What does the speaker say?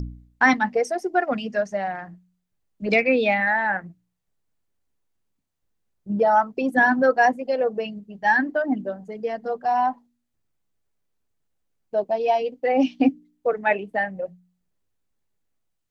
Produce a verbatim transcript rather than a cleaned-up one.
Además que eso es súper bonito, o sea, mira que ya, ya van pisando casi que los veintitantos, entonces ya toca, toca ya irse formalizando.